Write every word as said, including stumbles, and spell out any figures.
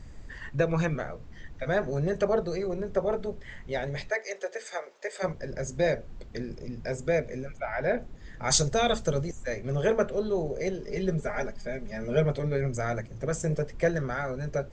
ده مهم قوي. تمام. وان انت برضو ايه، وان انت برضو يعني محتاج انت تفهم تفهم الاسباب، ال- الاسباب اللي مزعلاه، عشان تعرف تراضيه ازاي من غير ما تقول له ايه ال- إيه اللي مزعلك، فاهم يعني؟ من غير ما تقول له ايه اللي مزعلك انت، بس انت تتكلم معاه وان انت